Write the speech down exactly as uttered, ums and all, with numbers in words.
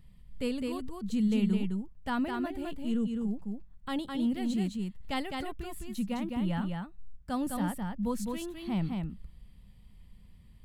तेलुगुत जिल्लेडू, तामिळमध्ये इरुक्कू आणि इंग्रजीत Calotropis gigantea कंसात बोस्ट्रिंग हेम्प.